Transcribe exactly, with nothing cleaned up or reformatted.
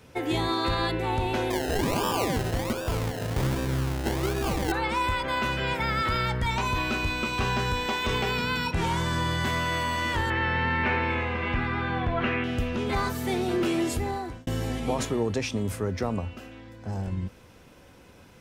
Whilst we were auditioning for a drummer, um,